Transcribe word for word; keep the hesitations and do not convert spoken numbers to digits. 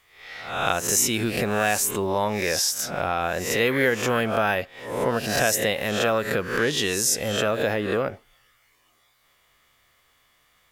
uh, to see who can last the longest. Uh, and today we are joined by former contestant Angelica Bridges. Angelica, how you doing?